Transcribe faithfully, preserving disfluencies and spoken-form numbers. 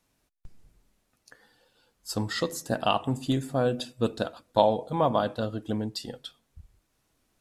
Zum Schutz der Artenvielfalt wird der Abbau immer weiter reglementiert.